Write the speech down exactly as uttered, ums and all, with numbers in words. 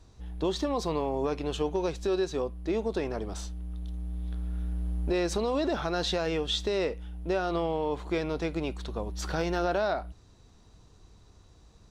どうしてもその浮気の証拠が必要ですよっていうことになります。でその上で話し合いをして、であの復縁のテクニックとかを使いながら